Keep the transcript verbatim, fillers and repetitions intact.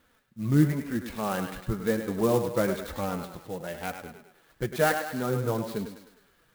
moving through time to prevent the world's greatest crimes before they happen. But Jack's no-nonsense